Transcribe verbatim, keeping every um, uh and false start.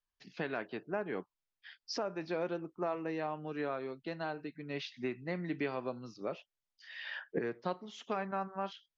felaketler yok. Sadece aralıklarla yağmur yağıyor. Genelde güneşli, nemli bir havamız var. Ee, tatlı su kaynağın var.